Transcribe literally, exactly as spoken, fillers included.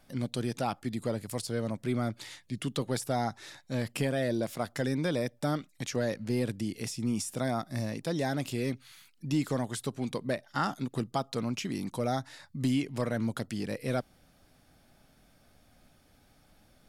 notorietà più di quella che forse avevano prima di tutta questa eh, querelle fra Calenda e Letta, e cioè Verdi e sinistra eh, italiana, che dicono a questo punto, beh, A, quel patto non ci vincola, B, vorremmo capire. Era